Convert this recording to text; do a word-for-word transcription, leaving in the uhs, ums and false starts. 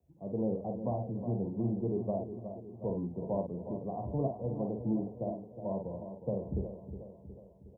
I don't know, advice is given, really good advice from the barber. Like, I feel like everyone just needs that barber therapist.